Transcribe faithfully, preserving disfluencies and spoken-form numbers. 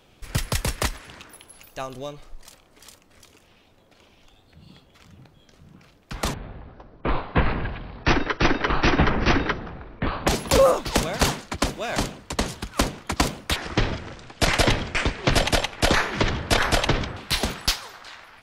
Downed one. Where? Where?